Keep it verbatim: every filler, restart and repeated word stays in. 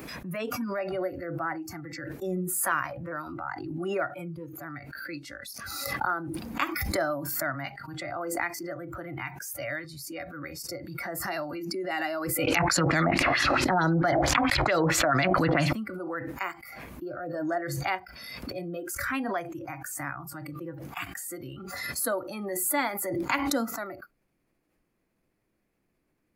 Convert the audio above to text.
They can regulate their body temperature inside their own body. We are endothermic creatures. Um, ectothermic, which I always accidentally put an X there. As you see, I've erased it because I always do that. I always say exothermic. Um, but ectothermic, which I think of the word ek, or the letters ek, and makes kind of like the X sound. So I can think of exiting. So in the sense, an ectothermic